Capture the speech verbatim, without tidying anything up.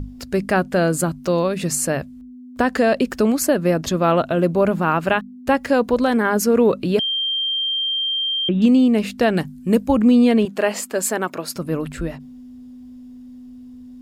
odpykat za to, že se tak i k tomu se vyjadřoval Libor Vávra, tak podle názoru je jiný než ten nepodmíněný trest se naprosto vylučuje.